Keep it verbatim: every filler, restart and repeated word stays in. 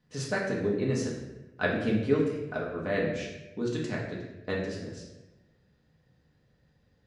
Suspected when innocent, I became guilty out of revenge, was detected and dismissed.